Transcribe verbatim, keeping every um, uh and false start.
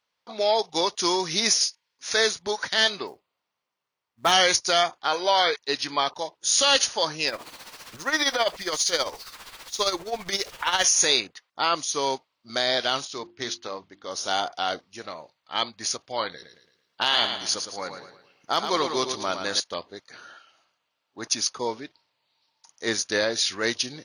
more, go to his Facebook handle, Barrister Aloy Ejimakor. Search for him. Read it up yourself, so it won't be I said. I'm so mad. I'm so pissed off because I, I you know, I'm disappointed. I am disappointed. I'm, I'm going to go, go to my, my next topic, which is COVID. It's there. It's raging.